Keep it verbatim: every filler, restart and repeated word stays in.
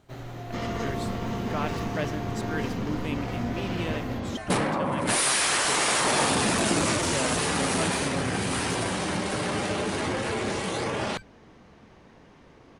There's God is present, the Spirit is moving in media, in storytelling. It's, uh,